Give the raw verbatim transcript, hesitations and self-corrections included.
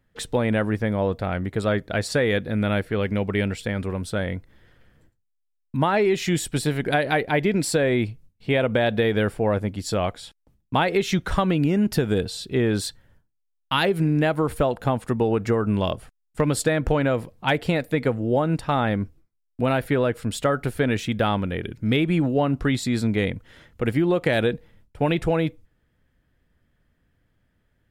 explain everything all the time because I, I say it and then I feel like nobody understands what I'm saying. My issue specific, I, I, I didn't say he had a bad day, therefore I think he sucks. My issue coming into this is I've never felt comfortable with Jordan Love. From a standpoint of, I can't think of one time when I feel like from start to finish he dominated. Maybe one preseason game. But if you look at it, twenty twenty,